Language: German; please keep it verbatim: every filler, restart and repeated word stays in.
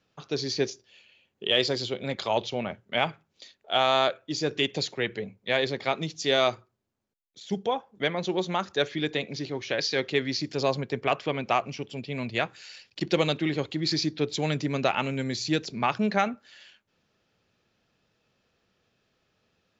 das ist jetzt, ja, ich sage es so, eine Grauzone, ja, äh, ist ja Data Scraping. Ja, ist ja gerade nicht sehr super, wenn man sowas macht. Ja, viele denken sich auch, scheiße, okay, wie sieht das aus mit den Plattformen, Datenschutz und hin und her. Gibt aber natürlich auch gewisse Situationen, die man da anonymisiert machen kann.